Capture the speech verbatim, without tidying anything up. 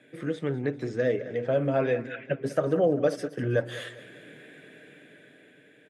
فلوس من النت ازاي يعني؟ فاهم؟ هل احنا بنستخدمه بس في ال...